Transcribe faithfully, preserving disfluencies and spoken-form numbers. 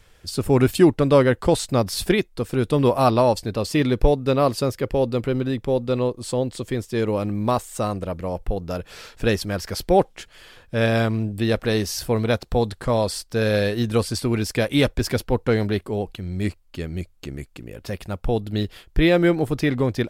så får du fjorton dagar kostnadsfritt, och förutom då alla avsnitt av Sillypodden, Allsvenska podden, Premier League-podden och sånt, så finns det ju då en massa andra bra poddar för dig som älskar sport. Eh, Viaplays Formel ett podcast, eh, idrottshistoriska, episka sportögonblick och mycket, mycket, mycket mer. Teckna Podmi Premium och få tillgång till